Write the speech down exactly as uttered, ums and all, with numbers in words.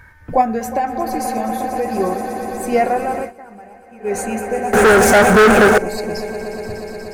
Cuando está en posición superior, cierra la recámara y resiste las fuerzas del retroceso.